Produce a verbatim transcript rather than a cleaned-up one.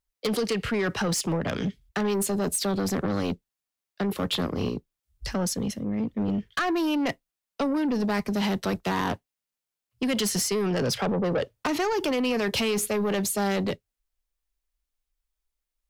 inflicted pre or post-mortem. I mean, so that still doesn't really, unfortunately, tell us anything, right? I mean, I mean, a wound to the back of the head like that, you could just assume that that's probably what... I feel like in any other case, they would have said,